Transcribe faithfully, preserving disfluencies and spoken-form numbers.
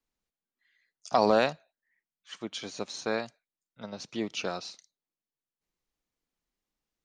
Але, швидше за все, не наспів час.